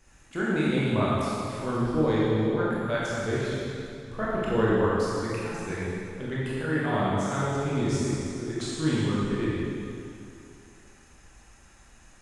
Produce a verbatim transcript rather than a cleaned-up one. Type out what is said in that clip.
During the eight months for employed in the work of excavation, preparatory works of the casting had been carried on simultaneously with extreme rapidity.